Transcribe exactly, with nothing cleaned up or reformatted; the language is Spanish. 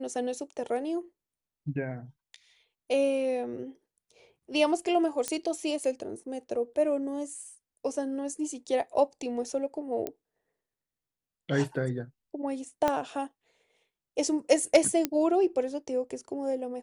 o sea, no es subterráneo. Ya. Em, digamos que lo mejorcito sí es el Transmetro, pero no es, o sea, no es ni siquiera óptimo, es solo como, Ahí está ella. como ahí está, ajá. Es un, es, es seguro y por eso te digo que es como de lo